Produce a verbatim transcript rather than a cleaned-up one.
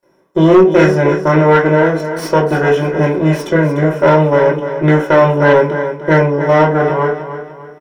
Ian is an unorganized subdivision in eastern Newfoundland, Newfoundland and Labrador.